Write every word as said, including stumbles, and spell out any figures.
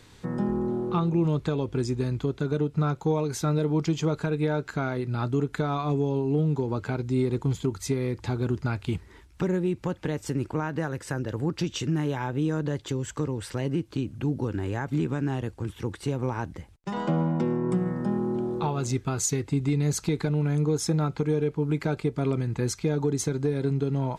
Angluno telo prezidentuota garutnako Aleksandar Vučić vakargia kaj nadurka avo lungo vakardi rekonstrukcije ta garutnaki. Prvi potpredsjednik vlade Aleksandar Vučić najavio da će uskoro uslediti dugo najavljivana rekonstrukcija vlade. Avazi paseti dineske kanunengo senatorio republikake parlamenteske agori srde rândono